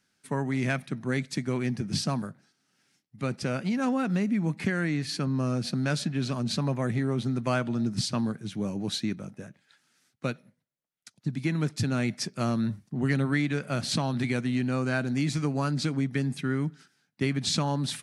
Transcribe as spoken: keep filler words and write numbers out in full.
before we have to break to go into the summer. But uh, you know what? Maybe we'll carry some uh, some messages on some of our heroes in the Bible into the summer as well. We'll see about that. But to begin with tonight, um, we're going to read a, a psalm together. You know that. And these are the ones that we've been through. David's Psalms